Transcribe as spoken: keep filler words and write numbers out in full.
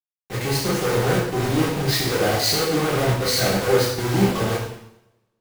D'aquesta forma podria considerar-se un avantpassat de l'estudi com a